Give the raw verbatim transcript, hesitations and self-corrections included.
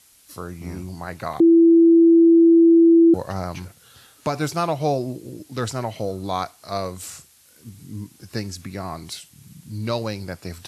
for you, mm. my God. Um, but there's not a whole there's not a whole lot of things beyond knowing that they've